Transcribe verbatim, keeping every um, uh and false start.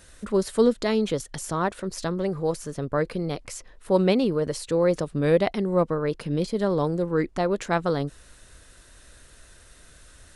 It was full of dangers aside from stumbling horses and broken necks, for many were the stories of murder and robbery committed along the route they were travelling.